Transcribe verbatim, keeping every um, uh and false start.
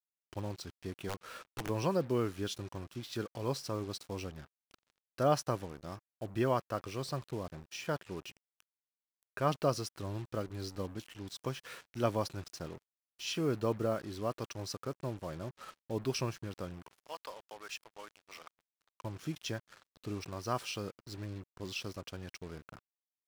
płonących piekieł, pogrążone były w wiecznym konflikcie o los całego stworzenia. Teraz ta wojna objęła także sanktuarium, świat ludzi. Każda ze stron pragnie zdobyć ludzkość dla własnych celów. Siły dobra i zła toczą sekretną wojnę o duszę śmiertelników. Oto opowieść o wojnie grzechu. Konflikcie, który już na zawsze zmieni przeznaczenie człowieka.